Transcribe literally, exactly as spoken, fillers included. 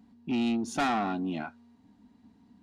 insania